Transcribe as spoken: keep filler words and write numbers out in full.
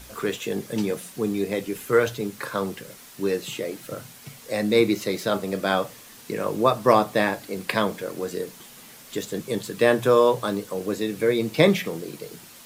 Christian, and you, when you had your first encounter with Schaeffer, and maybe say something about, you know, what brought that encounter? Was it just an incidental, or was it a very intentional meeting?